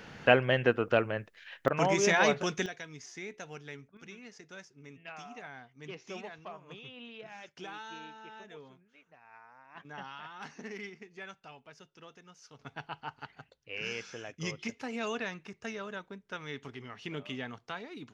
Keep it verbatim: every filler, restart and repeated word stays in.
Totalmente, totalmente. Pero Porque no, dice, viejo, ay, eso, ponte la camiseta por la empresa y todo eso. Mentira, no, mentira, que somos no. familia, que, claro. que, que somos un... Nah. Nah, ya no estamos para esos trotes nosotros. Esa es la cosa. ¿Y en qué estáis ahora? ¿En qué estáis ahora? Cuéntame, porque me imagino no. que ya no estáis ahí.